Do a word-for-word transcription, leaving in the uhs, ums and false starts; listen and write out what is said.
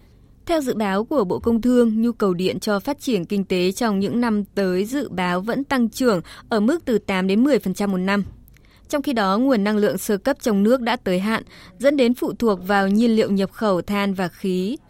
Theo dự báo của Bộ Công Thương, nhu cầu điện cho phát triển kinh tế trong những năm tới dự báo vẫn tăng trưởng ở mức từ tám đến mười phần trăm một năm. Trong khi đó, nguồn năng lượng sơ cấp trong nước đã tới hạn, dẫn đến phụ thuộc vào nhiên liệu nhập khẩu than và khí